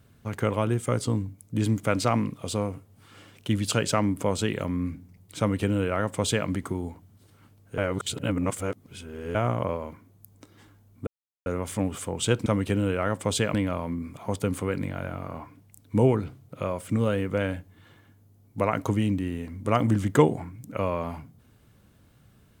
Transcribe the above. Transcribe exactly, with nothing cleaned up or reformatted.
har kørt rally før i tiden, ligesom fandt sammen, og så gik vi tre sammen for at se, om sammen med Kenneth og Jakob, for at se, om vi kunne ja, nok ja, og hvad det var for nogle forudsætninger, sammen med Kenneth og Jakob, for at se, om afstemme forventninger og mål, og finde ud af, hvad, hvor langt kunne vi egentlig, hvor langt ville vi gå, og